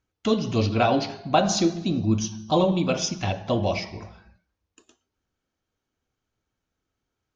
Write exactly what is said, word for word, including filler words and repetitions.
Tots dos graus van ser obtinguts a la Universitat del Bòsfor.